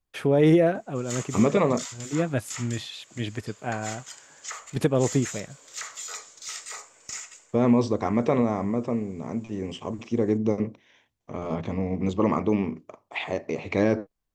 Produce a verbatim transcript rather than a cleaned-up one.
شوية أو الأماكن دي عامة بتبقى أنا غالية، بس مش مش بتبقى بتبقى لطيفة يعني. فاهم قصدك. عامة أنا عامة عندي صحاب كتيرة جدا، آه، كانوا بالنسبة لهم عندهم ح- حكايات